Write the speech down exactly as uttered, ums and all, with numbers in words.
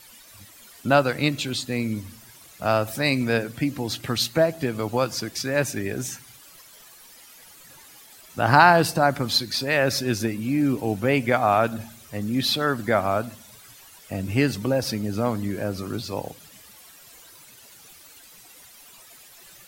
Another interesting uh, thing, that people's perspective of what success is. The highest type of success is that you obey God and you serve God, and His blessing is on you as a result.